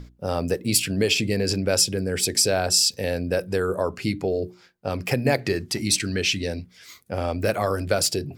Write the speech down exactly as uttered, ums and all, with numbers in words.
um, that Eastern Michigan is invested in their success, and that there are people um, connected to Eastern Michigan um, that are invested